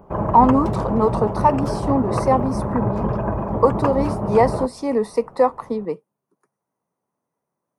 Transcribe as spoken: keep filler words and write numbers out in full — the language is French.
En outre, notre tradition de service public autorise d'y associer le secteur privé.